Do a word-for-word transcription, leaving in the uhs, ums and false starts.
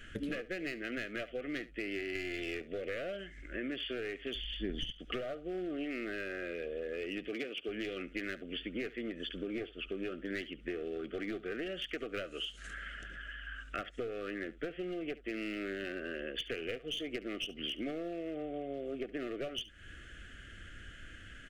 Ναι, δεν είναι, ναι. Με αφορμή τη Βορεά, εμείς οι θέσεις του κλάδου είναι η λειτουργία των σχολείων, την αποκλειστική ευθύνη της λειτουργίας των σχολείων την έχει το Υπουργείο Παιδείας και το κράτος. Αυτό είναι υπεύθυνο για την στελέχωση, για τον εξοπλισμό, για την οργάνωση.